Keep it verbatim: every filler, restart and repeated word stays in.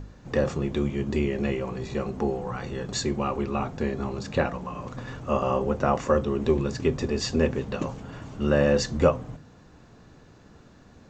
Definitely do your D N A on this young bull right here and see why we locked in on this catalog. Uh, without further ado, let's get to this snippet though. Let's go.